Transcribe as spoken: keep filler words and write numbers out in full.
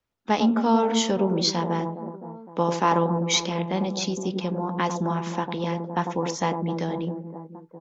و این کار شروع می شود با فراموش کردن چیزی که ما از موفقیت و فرصت می دانیم.